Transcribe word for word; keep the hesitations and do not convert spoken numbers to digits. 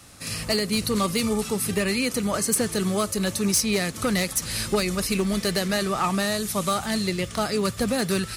الذي تنظمه كونفدرالية المؤسسات المواطنة التونسية كونكت، ويمثل منتدى مال وأعمال فضاء للقاء والتبادل